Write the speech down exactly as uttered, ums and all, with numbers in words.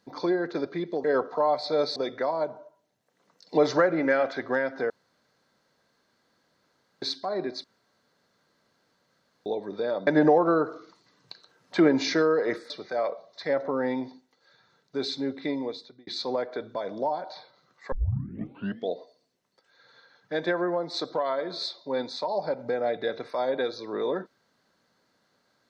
clear to the people their process that God was ready now to grant their, despite its over them. And in order to ensure a without tampering, this new king was to be selected by lot from people. And to everyone's surprise, when Saul had been identified as the ruler,